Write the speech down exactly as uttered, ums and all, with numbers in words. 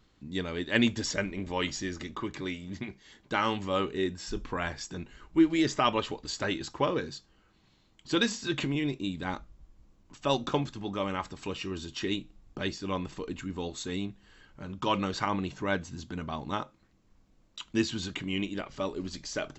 you know, any dissenting voices get quickly downvoted, suppressed, and we, we establish what the status quo is. So this is a community that felt comfortable going after Flusher as a cheat, based on the footage we've all seen, and God knows how many threads there's been about that. This was a community that felt it was acceptable